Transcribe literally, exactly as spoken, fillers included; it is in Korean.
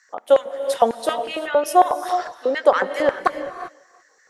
아 좀 정적이면서 아 눈에도 안 띄는 딱